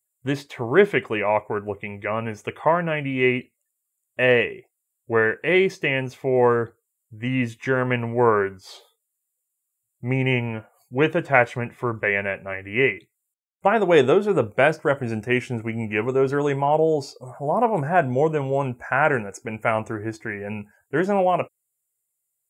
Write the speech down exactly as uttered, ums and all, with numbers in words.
this terrifically awkward-looking gun is the Kar ninety-eight A, where A stands for these German words, meaning with attachment for bayonet ninety-eight. By the way, those are the best representations we can give of those early models. A lot of them had more than one pattern that's been found through history, and there isn't a lot of